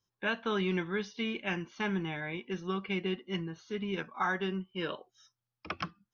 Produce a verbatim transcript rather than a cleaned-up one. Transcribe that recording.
Bethel University and Seminary is located in the city of Arden Hills.